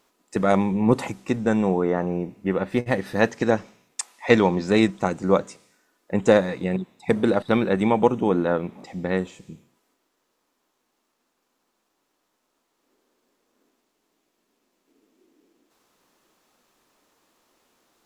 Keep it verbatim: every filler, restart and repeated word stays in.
تبقى مضحك جدا، ويعني بيبقى فيها افيهات كده حلوه مش زي بتاع دلوقتي. انت يعني بتحب الافلام القديمه برضو ولا ما بتحبهاش؟